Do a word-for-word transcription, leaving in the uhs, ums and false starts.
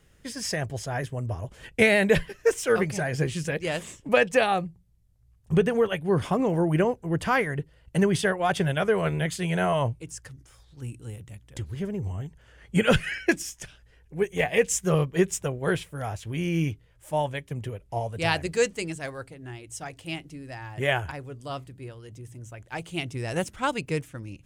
Just a sample size, one bottle. And serving okay. size, I should say. Yes. But um, but then we're like, we're hungover. We don't, we're tired. And then we start watching another one. Next thing you know. It's completely addictive. Do we have any wine? You know, it's, yeah, it's the, it's the worst for us. We fall victim to it all the yeah, time. Yeah, the good thing is I work at night, so I can't do that. Yeah. I would love to be able to do things like that. I can't do that. That's probably good for me.